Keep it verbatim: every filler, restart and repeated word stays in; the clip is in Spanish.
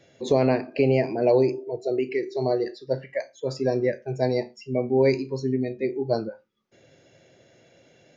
Botsuana, Kenia, Malawi, Mozambique, Somalia, Sudáfrica, Suazilandia, Tanzania, Zimbabue y posiblemente Uganda.